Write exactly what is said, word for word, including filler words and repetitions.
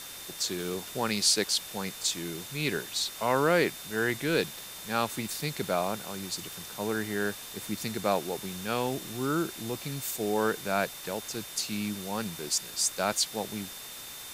to twenty-six point two meters. All right, very good. Now if we think about, I'll use a different color here, if we think about what we know, we're looking for that delta T one business. That's what we